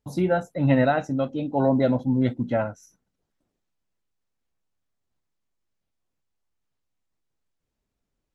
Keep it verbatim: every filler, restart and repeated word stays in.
conocidas en general, sino aquí en Colombia no son muy escuchadas.